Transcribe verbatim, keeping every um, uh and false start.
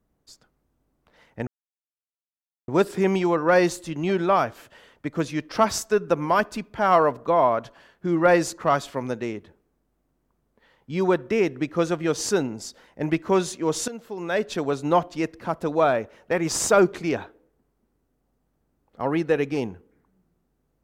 And with him you were raised to new life because you trusted the mighty power of God who raised Christ from the dead. You were dead because of your sins and because your sinful nature was not yet cut away. That is so clear. I'll read that again.